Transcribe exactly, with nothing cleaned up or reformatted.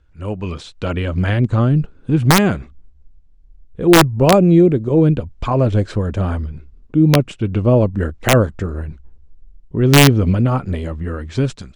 Noblest study of mankind is man. It would broaden you to go into politics for a time and do much to develop your character and relieve the monotony of your existence.